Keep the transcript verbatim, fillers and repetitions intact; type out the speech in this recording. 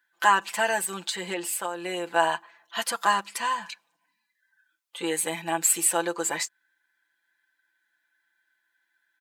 قبلتر از اون چهل ساله و حتی قبلتر. توی ذهنم سی سال گذشته